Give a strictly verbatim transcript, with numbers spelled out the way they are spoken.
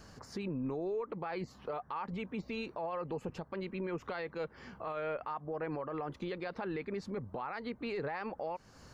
Galaxy note बाईस आठ G P C और दो सौ छप्पन जी बी में उसका एक आप बोल रहे हैं मॉडल लॉन्च किया गया था, लेकिन इसमें बारह जी बी रैम और